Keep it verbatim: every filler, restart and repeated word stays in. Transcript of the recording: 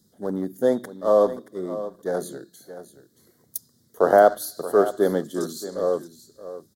When you think of a desert, perhaps the first image is of